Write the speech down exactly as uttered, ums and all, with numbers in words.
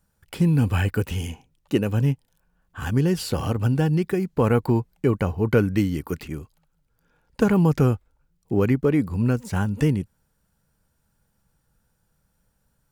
खिन्न भएको थिएँ किनभने हामीलाई सहरभन्दा निकै परको एउटा होटल दिइएको थियो, तर म त वरिपरि घुम्न चाहन्थेँ नि।